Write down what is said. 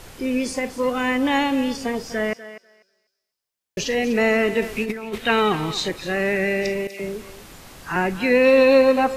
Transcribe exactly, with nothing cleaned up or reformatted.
Tu sais, pour un ami sincère, j'aimais depuis longtemps en secret. Adieu la